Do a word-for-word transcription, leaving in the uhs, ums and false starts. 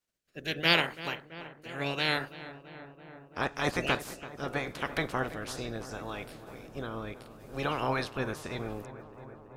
It didn't matter. Like, they're all there. I, I think that's a big, big part of our scene is that, like, you know, like, we don't always play the same